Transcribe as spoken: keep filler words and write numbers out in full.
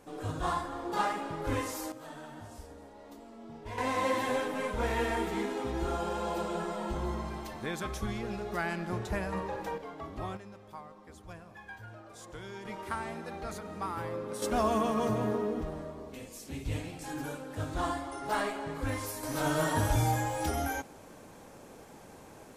There's a tree in the Grand Hotel, one in the park as well, a sturdy kind that doesn't mind the snow. It's beginning to look a lot like Christmas.